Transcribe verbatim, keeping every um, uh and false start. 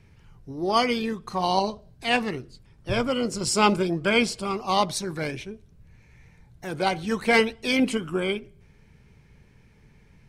What do you call evidence? Evidence is something based on observation that you can integrate